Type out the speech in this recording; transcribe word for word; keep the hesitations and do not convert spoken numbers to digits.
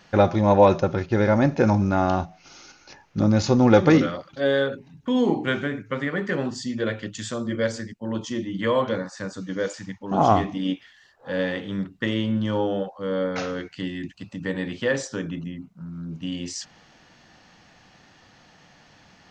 è la prima volta perché veramente non, non ne so nulla. Poi Allora, eh, tu pre- pre- praticamente considera che ci sono diverse tipologie di yoga, nel senso diverse tipologie ah, di eh, impegno eh, che, che ti viene richiesto e di, di, mh, di